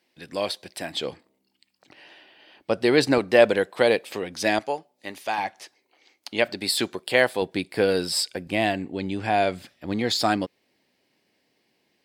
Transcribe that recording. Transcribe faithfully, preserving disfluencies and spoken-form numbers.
It lost potential. But there is no debit or credit, for example. In fact, you have to be super careful because, again, when you have, when you're simultaneously